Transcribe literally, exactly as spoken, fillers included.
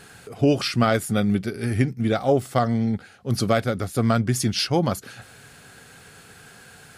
hochschmeißen, dann mit äh, hinten wieder auffangen und so weiter, dass du mal ein bisschen Show machst.